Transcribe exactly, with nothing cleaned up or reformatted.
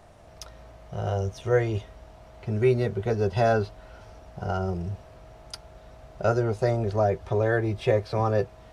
Uh, it's very convenient because it has um, other things like polarity checks on it.